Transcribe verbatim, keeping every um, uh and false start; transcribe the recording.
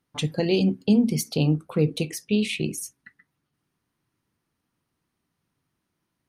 morphologically indistinct cryptic species.